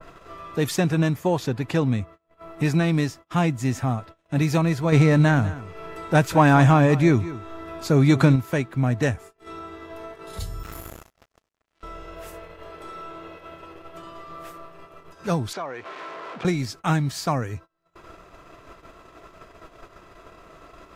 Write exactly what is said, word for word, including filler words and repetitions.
They've sent an enforcer to kill me. His name is Hides His Heart, and he's on his way here now. That's why I hired you, so you can fake my death. Oh, sorry. Please, I'm sorry.